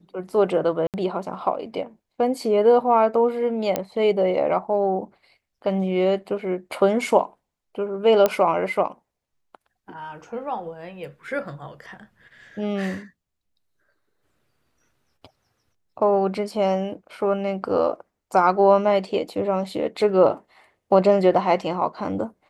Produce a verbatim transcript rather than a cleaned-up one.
就是作者的文笔好像好一点。番茄的话都是免费的耶，然后感觉就是纯爽，就是为了爽而爽。啊，纯爽文也不是很好看。嗯，哦，我之前说那个砸锅卖铁去上学，这个我真的觉得还挺好看的。